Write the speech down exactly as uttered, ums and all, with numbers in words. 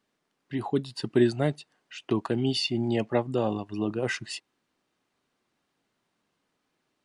Приходится признать, что Комиссия не оправдала возлагавшихся